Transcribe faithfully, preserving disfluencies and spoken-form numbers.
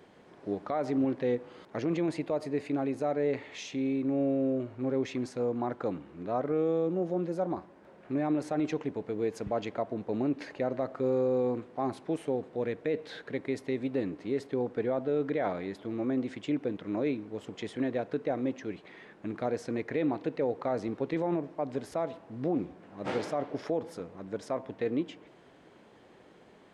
cu ocazii multe. Ajungem în situații de finalizare și nu, nu reușim să marcăm, dar nu vom dezarma. Nu i-am lăsat nicio clipă pe băieți să bage capul în pământ, chiar dacă am spus-o, o repet, cred că este evident. Este o perioadă grea, este un moment dificil pentru noi, o succesiune de atâtea meciuri în care să ne creăm atâtea ocazii împotriva unor adversari buni, adversari cu forță, adversari puternici.